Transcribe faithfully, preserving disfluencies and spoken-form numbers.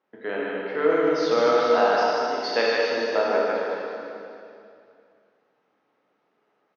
Again, currently serves as the executive director.